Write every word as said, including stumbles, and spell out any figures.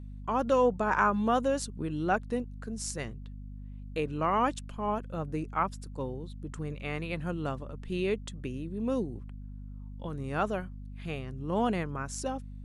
Although by our mother's reluctant consent, a large part of the obstacles between Annie and her lover appeared to be removed. On the other hand, Lorna and myself